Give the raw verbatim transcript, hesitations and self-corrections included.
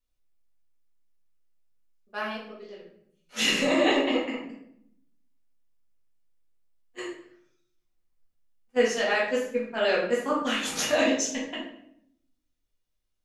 Ben yapabilirim. Tabii şey, ertesi gün para yok. Hesaplar gitti önce.